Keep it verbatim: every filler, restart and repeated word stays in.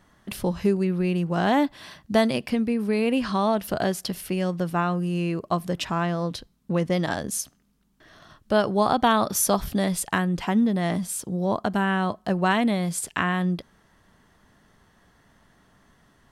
for who we really were, then it can be really hard for us to feel the value of the child within us. But what about softness and tenderness? What about awareness and